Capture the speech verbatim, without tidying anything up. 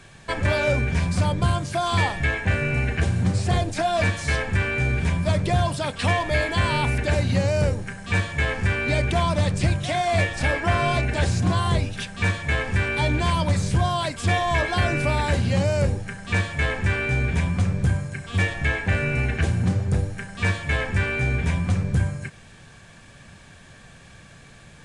Samantha, sentence, the girls are coming after you. You got a ticket to ride the snake, and now it slides all over you.